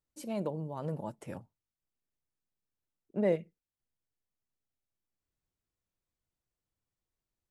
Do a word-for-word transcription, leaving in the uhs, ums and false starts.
시간이 너무 많은 것 같아요. 네.